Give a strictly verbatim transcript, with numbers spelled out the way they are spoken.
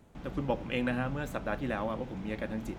แต่คุณบอกผมเองนะฮะเมื่อสัปดาห์ที่แล้วว่าผมมีอาการทางจิต